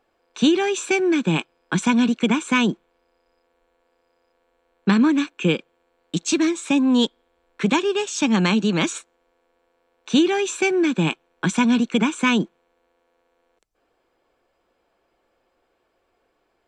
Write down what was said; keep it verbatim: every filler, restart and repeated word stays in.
黄色い線までお下がりください。まもなくいちばん線に下り列車が参ります。黄色い線までお下がりください。